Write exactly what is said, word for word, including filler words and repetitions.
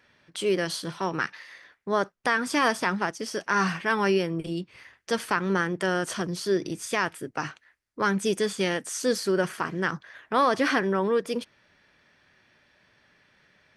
剧的时候嘛，我当下的想法就是啊，让我远离这繁忙的城市一下子吧，忘记这些世俗的烦恼，然后我就很融入进去。